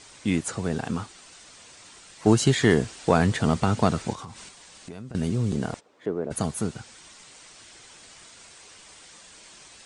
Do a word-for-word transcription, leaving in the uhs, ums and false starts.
预测未来吗？伏羲氏完成了八卦的符号，原本的用意呢是为了造字的。